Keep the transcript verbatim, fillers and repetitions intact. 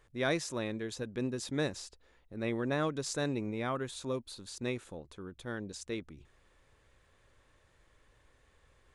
The Icelanders had been dismissed, and they were now descending the outer slopes of Snæfell to return to Stapi.